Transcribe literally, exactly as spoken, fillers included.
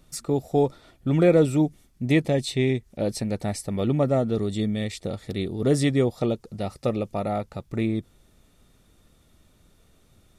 سکو خو لومړی راځو دیتا چې څنګه تاسو ته معلومه ده د روزي میاشت اخري ورځې دی او خلک د اختر لپاره کپړې